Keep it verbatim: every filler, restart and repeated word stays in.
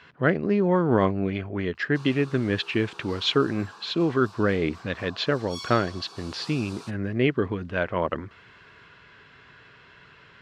Rightly or wrongly, we attributed the mischief to a certain silver gray that had several times been seen in the neighborhood that autumn.